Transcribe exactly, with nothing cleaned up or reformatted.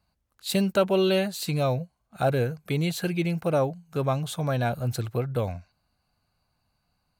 चिंतापल्ले सिङाव आरो बेनि सोरगिदिंफोराव गोबां समायना ओनसोलफोर दं।